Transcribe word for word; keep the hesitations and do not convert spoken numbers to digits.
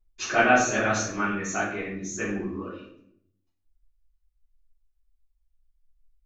euskaraz erraz eman dezakeen izenburu hori.